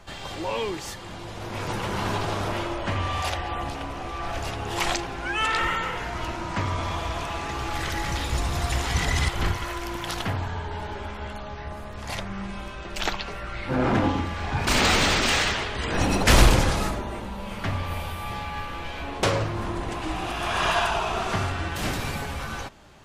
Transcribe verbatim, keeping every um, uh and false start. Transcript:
Close.